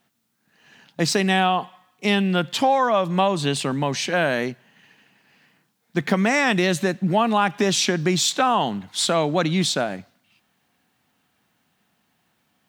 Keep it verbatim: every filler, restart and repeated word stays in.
They say, now, in the Torah of Moses or Moshe, the command is that one like this should be stoned. So what do you say?